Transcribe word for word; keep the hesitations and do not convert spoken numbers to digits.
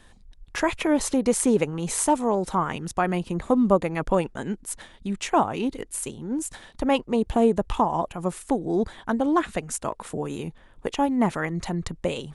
Treacherously deceiving me several times by making humbugging appointments, you tried, it seems, to make me play the part of a fool and a laughing-stock for you, which I never intend to be.